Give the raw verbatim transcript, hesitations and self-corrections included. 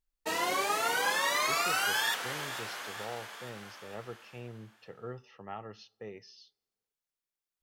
This is the strangest of all things that ever came to Earth from outer space.